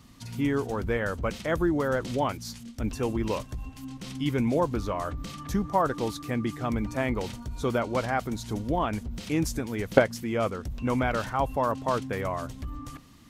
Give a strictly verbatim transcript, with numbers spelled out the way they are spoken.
here or there but everywhere at once, until we look. Even more bizarre, two particles can become entangled, so that what happens to one instantly affects the other, no matter how far apart they are.